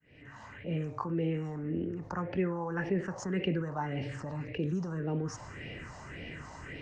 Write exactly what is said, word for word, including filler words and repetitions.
Ehm, come, mhmm, proprio la sensazione che doveva essere, che lì dovevamo s